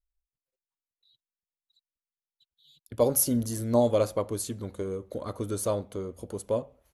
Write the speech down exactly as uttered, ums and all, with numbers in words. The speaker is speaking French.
Et par contre, s'ils me disent non, voilà, c'est pas possible, donc euh, qu'on- à cause de ça, on te propose pas.